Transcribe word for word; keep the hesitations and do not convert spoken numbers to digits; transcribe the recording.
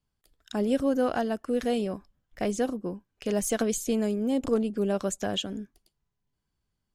Aliru do al la kuirejo, kaj zorgu, ke la servistinoj ne bruligu la rostaĵon.